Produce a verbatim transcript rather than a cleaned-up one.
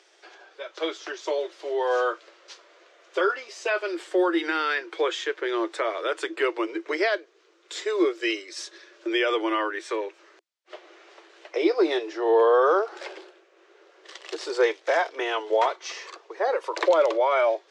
That poster sold for thirty-seven forty-nine plus shipping on top. That's a good one. We had two of these, and the other one already sold. Alien drawer. This is a Batman watch. We had it for quite a while.